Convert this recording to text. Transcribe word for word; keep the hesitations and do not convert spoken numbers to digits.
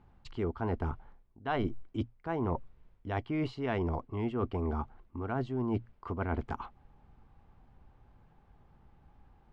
式を兼ねただいいっかいの野球試合の入場券が村中に配られた。